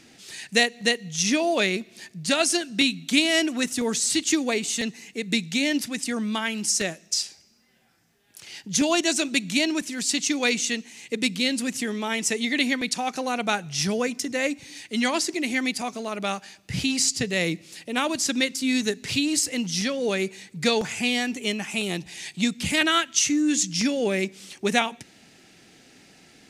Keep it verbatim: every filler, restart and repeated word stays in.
That, that joy doesn't begin with your situation, it begins with your mindset. Joy doesn't begin with your situation, it begins with your mindset. You're going to hear me talk a lot about joy today, and you're also going to hear me talk a lot about peace today. And I would submit to you that peace and joy go hand in hand. You cannot choose joy without